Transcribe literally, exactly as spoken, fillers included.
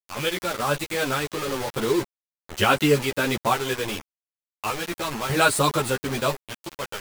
America రాజకీయ నాయకులలో ఒకరు జాతీయ గీతాన్ని పాడలేదని అమెరికా మహిళా సాకర్ జట్టు మీద విరుచుకుపడ్డాడు.